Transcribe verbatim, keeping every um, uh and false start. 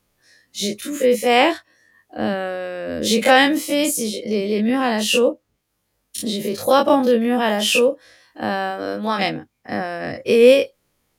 J'ai tout fait faire. Euh, j'ai quand même fait si les, les murs à la chaux. J'ai fait trois pans de murs à la chaux euh, moi-même. Euh, et